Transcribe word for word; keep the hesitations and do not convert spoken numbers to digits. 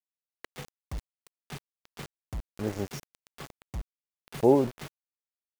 This is food.